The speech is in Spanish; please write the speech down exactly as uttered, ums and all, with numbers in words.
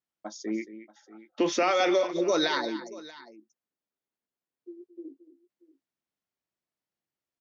Así, tú sabes, algo, algo light.